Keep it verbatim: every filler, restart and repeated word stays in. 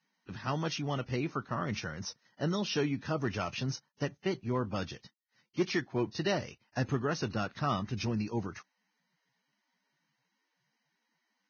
of how much you want to pay for car insurance, and they'll show you coverage options that fit your budget. Get your quote today at Progressive dot com to join the over